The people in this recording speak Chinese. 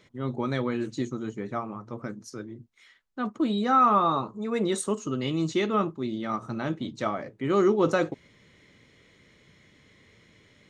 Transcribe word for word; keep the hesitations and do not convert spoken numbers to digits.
因为国内我也是寄宿制学校嘛，都很自律。那不一样，因为你所处的年龄阶段不一样，很难比较。哎，比如说如果在国